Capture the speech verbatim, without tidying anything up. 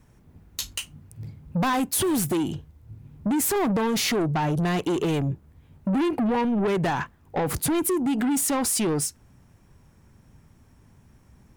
By Tuesday, the sun don show by nine a m bring warm weather of twenty degrees Celsius